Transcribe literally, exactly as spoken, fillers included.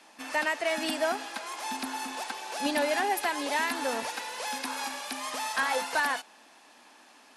Tan atrevido. Mi novio nos está mirando. Ay, pap.